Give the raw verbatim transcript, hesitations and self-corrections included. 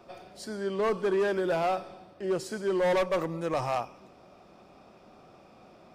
sidii loo daryeeli lahaa iyo sidii loola dhaqmi lahaa